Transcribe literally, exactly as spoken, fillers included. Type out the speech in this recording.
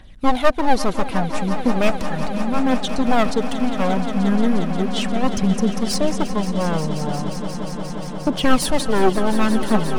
The inhabitants of the country who left hiding were much delighted to return to New England, where attempted to seize the world. The case was made by mankind.